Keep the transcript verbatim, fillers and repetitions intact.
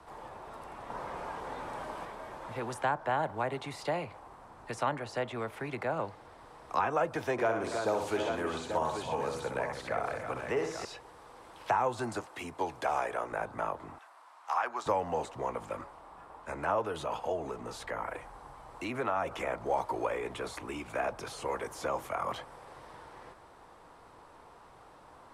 If it was that bad, why did you stay? Cassandra said you were free to go. I like to think I'm as selfish and irresponsible as the next guy, but this... Thousands of people died on that mountain. I was almost one of them. And now there's a hole in the sky. Even I can't walk away and just leave that to sort itself out.